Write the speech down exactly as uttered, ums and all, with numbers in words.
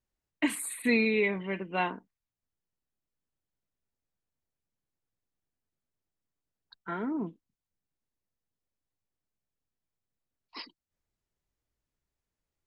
Sí, es verdad. Ah,